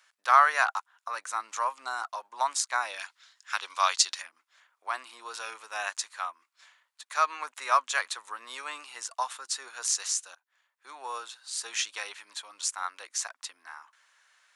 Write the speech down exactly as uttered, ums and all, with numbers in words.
Daria Alexandrovna Oblonskaya had invited him, when he was over there, to come, to come with the object of renewing his offer to her sister, who would, so she gave him to understand, accept him now.